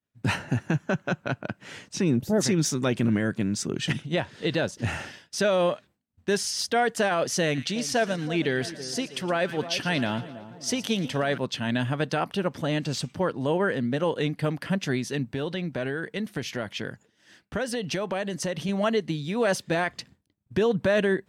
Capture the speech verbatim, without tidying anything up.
seems Perfect. seems like an American solution. Yeah, it does. So this starts out saying G seven leaders seek to rival China, seeking to rival China, have adopted a plan to support lower and middle income countries in building better infrastructure. President Joe Biden said he wanted the U S-backed Build Better,